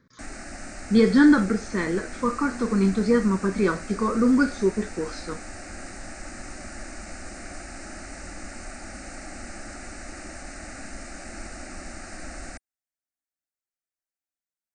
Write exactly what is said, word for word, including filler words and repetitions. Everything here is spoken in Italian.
Viaggiando a Bruxelles, fu accolto con entusiasmo patriottico lungo il suo percorso.